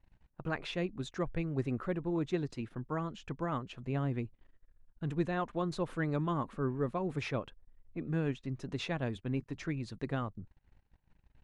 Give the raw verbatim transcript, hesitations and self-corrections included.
A black shape was dropping with incredible agility from branch to branch of the ivy, and without once offering a mark for a revolver shot, it merged into the shadows beneath the trees of the garden.